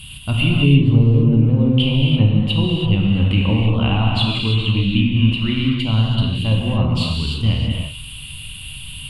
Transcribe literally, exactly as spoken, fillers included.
A few days later, the miller came and told him that the old ass, which was to be beaten three times and fed once, was dead.